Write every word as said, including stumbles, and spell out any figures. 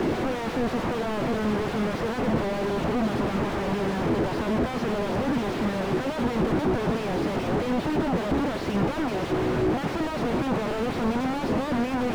Temperaturas sin cambios, máximas de cinco grados y mínimas de menos